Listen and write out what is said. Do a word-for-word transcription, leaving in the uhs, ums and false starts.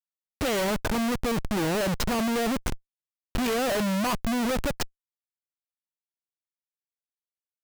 Dare come with me here and tell me of it? Here and mock me with it?